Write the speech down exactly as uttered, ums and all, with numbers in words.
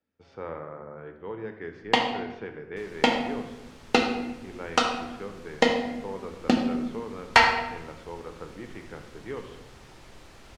esa gloria que siempre se le debe a Dios y la inclusión de todas las personas en las obras salvíficas de Dios.